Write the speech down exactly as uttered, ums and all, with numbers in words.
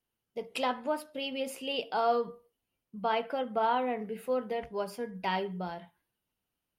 The club was previously a biker bar and before that was a dive bar.